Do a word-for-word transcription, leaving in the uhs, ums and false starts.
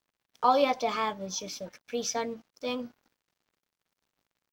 all you have to have is just a Capri Sun thing.